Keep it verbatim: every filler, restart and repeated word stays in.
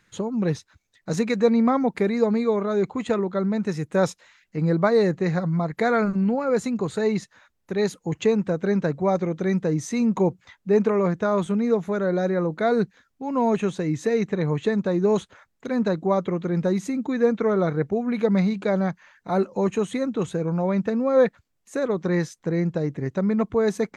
hombres. Así que te animamos, querido amigo Radio Escucha localmente, si estás en el Valle de Texas, marcar al nueve cinco seis, tres ocho cero, tres cuatro tres cinco. Dentro de los Estados Unidos, fuera del área local, uno ocho seis seis, tres ocho dos, tres cuatro tres cinco. Y dentro de la República Mexicana, al ochocientos, cero noventa y nueve, cero tres treinta y tres. También nos puedes escribir